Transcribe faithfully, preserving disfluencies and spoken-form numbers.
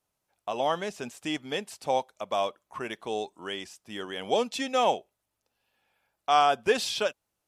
Alarmist and Steve Mintz talk about critical race theory. And won't you know, uh, this sh-